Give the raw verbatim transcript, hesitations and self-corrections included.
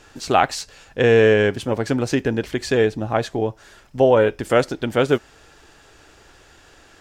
slags. Øh, hvis man for eksempel har set den Netflix-serie som er High Score, hvor øh, det første, den første